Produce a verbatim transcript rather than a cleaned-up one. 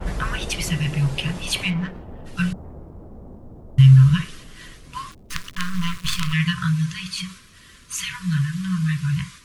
Ama hiçbir sebebi yokken hiçbirinden önemliyorlar. Bu tıptan ve bir şeylerden anladığı için serumların normal böyle